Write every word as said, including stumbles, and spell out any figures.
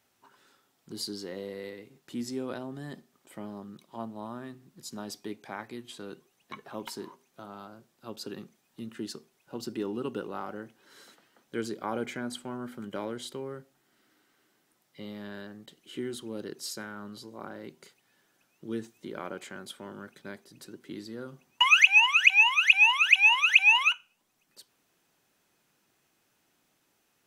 This is a piezo element from online. It's a nice big package, so it, it helps it uh, helps it in increase helps it be a little bit louder. There's the auto transformer from the dollar store, and here's what it sounds like with the auto transformer connected to the piezo.